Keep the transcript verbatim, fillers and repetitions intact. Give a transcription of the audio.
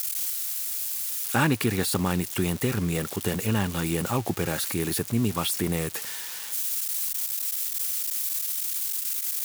Äänikirjassa mainittujen termien, kuten eläinlajien alkuperäiskieliset nimivastineet,